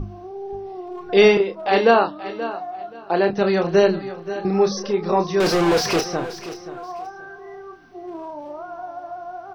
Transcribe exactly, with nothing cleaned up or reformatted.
Et elle a à l'intérieur d'elle une mosquée grandiose et une mosquée sainte.